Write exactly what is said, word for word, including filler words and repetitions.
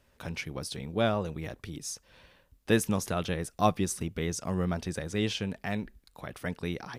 country was doing well and we had peace. This nostalgia is obviously based on romanticization, and quite frankly, I